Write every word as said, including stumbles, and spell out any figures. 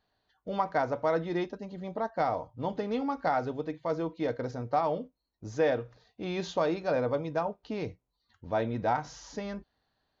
Uma casa para a direita tem que vir para cá, ó. Não tem nenhuma casa, eu vou ter que fazer o quê? Acrescentar um zero. E isso aí, galera, vai me dar o quê? Vai me dar cento